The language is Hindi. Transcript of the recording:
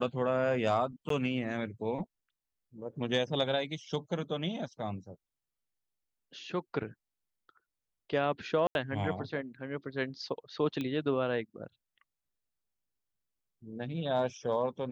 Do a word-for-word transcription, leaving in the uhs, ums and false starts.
थोड़ा थोड़ा याद तो नहीं है मेरे को। बट मुझे ऐसा लग रहा है कि शुक्र तो नहीं है इसका आंसर। शुक्र? क्या आप श्योर हैं? हंड्रेड हाँ। परसेंट हंड्रेड परसेंट सोच लीजिए दोबारा एक बार। नहीं यार, श्योर तो